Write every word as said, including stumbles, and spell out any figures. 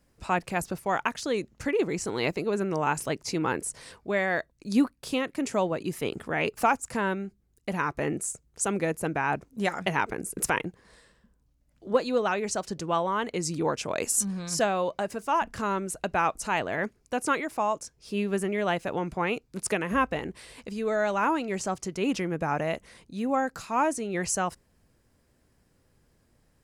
podcast before, actually pretty recently, I think it was in the last like two months, where you can't control what you think, right? Thoughts come, it happens. Some good, some bad. Yeah. It happens. It's fine. What you allow yourself to dwell on is your choice. Mm-hmm. So if a thought comes about Tyler, that's not your fault. He was in your life at one point. It's going to happen. If you are allowing yourself to daydream about it, you are causing yourself